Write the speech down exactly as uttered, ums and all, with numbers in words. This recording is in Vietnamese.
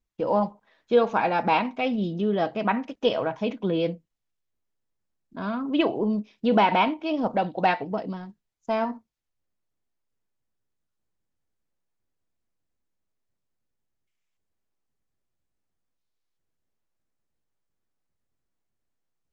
hiểu không? Chứ đâu phải là bán cái gì như là cái bánh cái kẹo là thấy được liền. Đó, ví dụ như bà bán cái hợp đồng của bà cũng vậy mà. Sao?